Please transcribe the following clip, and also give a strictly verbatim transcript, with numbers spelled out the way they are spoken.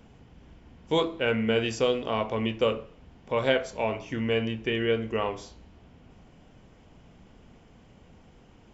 Food and medicine are permitted, perhaps on humanitarian grounds.